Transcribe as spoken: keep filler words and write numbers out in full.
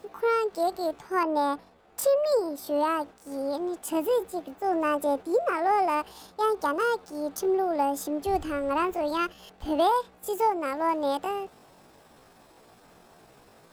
그런 게 토네 침이 쉬야기 니 저지기 조나제 디나로라 야 야나기 침로라 심주탕 란조야 베베 지조 나로네다